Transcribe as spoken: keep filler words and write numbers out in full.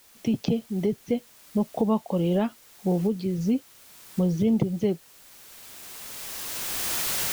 giti cye ndetse no kubakorera ubuvugizi mu zindi nzego